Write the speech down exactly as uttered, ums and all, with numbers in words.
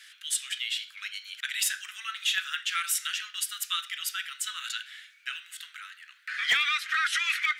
poslušnější kolegyní. A když se odvolaný šéf Hančár snažil dostat zpátky do své kanceláře, bylo mu v tom bráněno. Já vás proшу,